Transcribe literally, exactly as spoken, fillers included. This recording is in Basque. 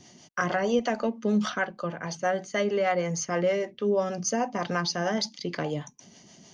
Arraietako punk hardcore azaltzailearen zaletuontzat arnasa da Estricalla.